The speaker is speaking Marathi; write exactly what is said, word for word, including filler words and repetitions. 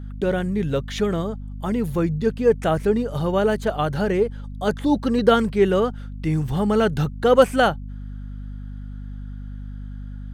डॉक्टरांनी लक्षणं आणि वैद्यकीय चाचणी अहवालाच्या आधारे अचूक निदान केलं तेव्हा मला धक्का बसला.